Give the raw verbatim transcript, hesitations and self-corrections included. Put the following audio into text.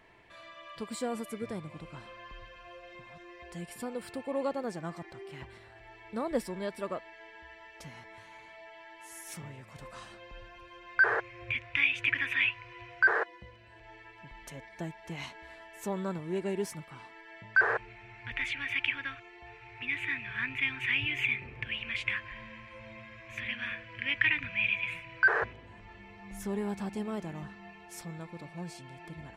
特殊暗殺部隊のことか。敵さんの懐刀じゃなかったっけ？なんでそんな奴らがって、そういうことか。撤退してください。撤退ってそんなの上が許すのか？私は先ほど皆さんの安全を最優先と言いました。それは上からの命令です。それは建前だろ。そんなこと本心で言ってるなら。